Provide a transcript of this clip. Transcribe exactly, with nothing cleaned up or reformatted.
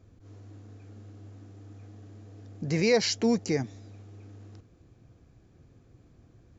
две штуки